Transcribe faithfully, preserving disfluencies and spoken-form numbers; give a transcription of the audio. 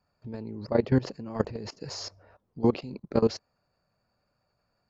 many writers and artists working both